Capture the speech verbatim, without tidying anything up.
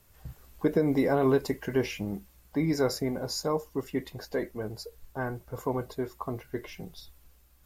Within the analytic tradition, these are seen as self-refuting statements and performative contradictions.